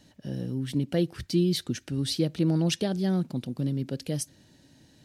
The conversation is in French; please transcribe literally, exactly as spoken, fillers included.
euh, où je n'ai pas écouté ce que je peux aussi appeler mon ange gardien quand on connaît mes podcasts.